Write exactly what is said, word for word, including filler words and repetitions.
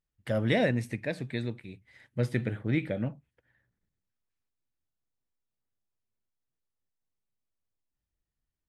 cableada en este caso, que es lo que más te perjudica, ¿no?